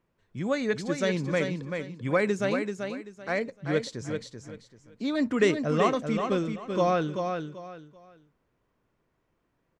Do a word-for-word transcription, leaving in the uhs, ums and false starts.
U I U X design meant U I design and U X design. Even today, a lot of people call